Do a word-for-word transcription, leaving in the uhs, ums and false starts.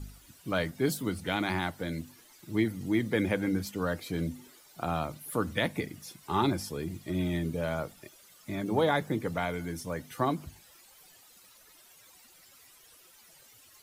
Like, this was gonna happen. We've we've been heading this direction uh, for decades, honestly. And uh, and the way I think about it is like Trump.